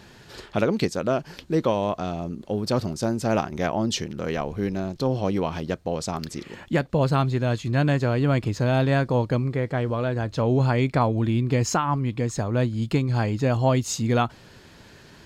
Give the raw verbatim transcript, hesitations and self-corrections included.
係啦，咁其實咧呢、呢個誒、呃、澳洲同新西蘭嘅安全旅遊圈咧，都可以話係一波三折。一波三折啊！原因咧就係因為其實咧呢一個咁嘅計劃咧，就係早喺舊年嘅三月嘅時候咧已經係即係開始㗎啦。